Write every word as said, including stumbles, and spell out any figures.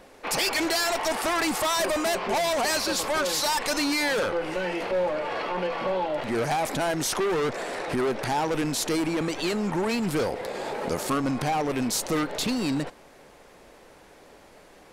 Taken down at the thirty-five, Ahmet Paul has his first sack of the year. Your halftime score here at Paladin Stadium in Greenville. The Furman Paladins thirteen,